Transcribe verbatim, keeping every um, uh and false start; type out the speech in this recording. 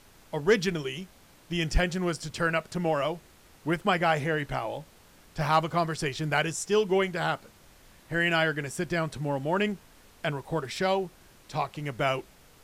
originally, the intention was to turn up tomorrow with my guy Harry Powell to have a conversation. That is still going to happen. Harry and I are going to sit down tomorrow morning and record a show talking about